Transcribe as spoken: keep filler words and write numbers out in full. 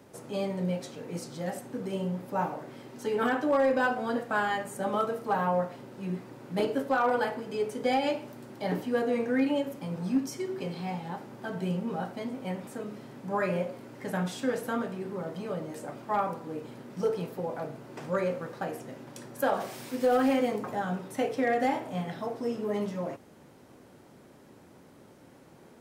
in the mixture. It's just the bean flour. So you don't have to worry about going to find some other flour. You make the flour like we did today and a few other ingredients, and you too can have a bean muffin and some bread, because I'm sure some of you who are viewing this are probably looking for a bread replacement. So we go ahead and um, take care of that, and hopefully you enjoy.